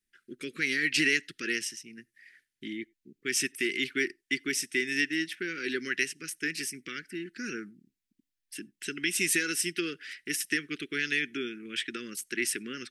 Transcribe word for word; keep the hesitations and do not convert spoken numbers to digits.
o calcanhar direto, parece, assim, né? E com esse, te, e com, e com esse tênis, ele, tipo, ele amortece bastante esse impacto e, cara, sendo bem sincero, assim, tô, esse tempo que eu tô correndo aí, do, eu acho que dá umas três semanas,